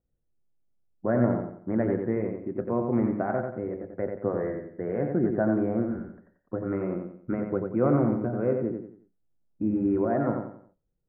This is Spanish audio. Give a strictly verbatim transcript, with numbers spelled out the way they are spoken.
Bueno, mira, yo te, yo te puedo comentar eh, respecto de, de eso. Yo también, pues me, me cuestiono muchas veces. Y bueno.